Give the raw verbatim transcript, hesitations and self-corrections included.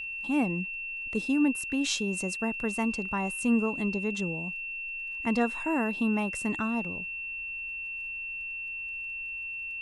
him, the human species is represented by a single individual, and of her he makes an idol.